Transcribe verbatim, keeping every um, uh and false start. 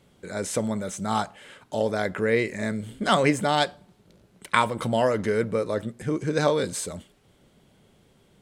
as someone that's not all that great. And no, he's not Alvin Kamara good, but like who who the hell is? So